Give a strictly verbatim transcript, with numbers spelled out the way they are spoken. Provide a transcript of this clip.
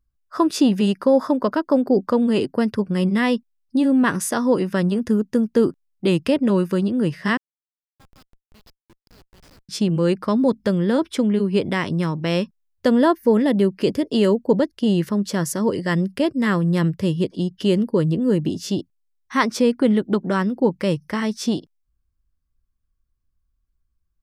Không chỉ vì cô không có các công cụ công nghệ quen thuộc ngày nay như mạng xã hội và những thứ tương tự để kết nối với những người khác. Chỉ mới có một tầng lớp trung lưu hiện đại nhỏ bé, tầng lớp vốn là điều kiện thiết yếu của bất kỳ phong trào xã hội gắn kết nào nhằm thể hiện ý kiến của những người bị trị, hạn chế quyền lực độc đoán của kẻ cai trị.